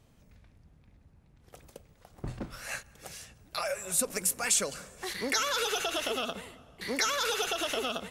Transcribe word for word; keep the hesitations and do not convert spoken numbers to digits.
Uh, something special.